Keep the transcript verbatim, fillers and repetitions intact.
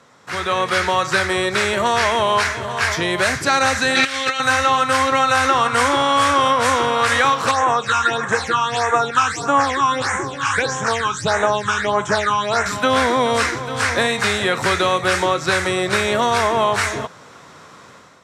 خدا به ما زمینی ها چی بهتر از این نور للا نور للا نور یا خازن الکتاب المسنون بسم و سلام نوکرا از دور عیدی خدا به ما زمینی ها